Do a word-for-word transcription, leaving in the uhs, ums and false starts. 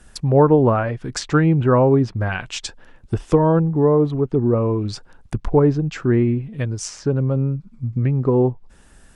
It's mortal life. Extremes are always matched. The thorn grows with the rose. The poison tree and the cinnamon mingle.